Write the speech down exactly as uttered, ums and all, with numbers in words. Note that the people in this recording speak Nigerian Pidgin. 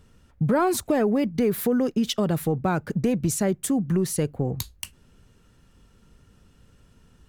Brown square wey dey follow each other for back dey beside two blue circle.